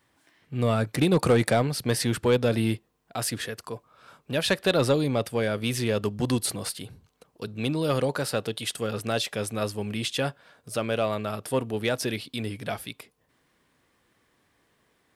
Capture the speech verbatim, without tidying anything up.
No a k linokrojkám sme si už povedali asi všetko. Mňa však teraz zaujíma tvoja vízia do budúcnosti. Od minulého roka sa totiž tvoja značka s názvom Líšťa zamerala na tvorbu viacerých iných grafík.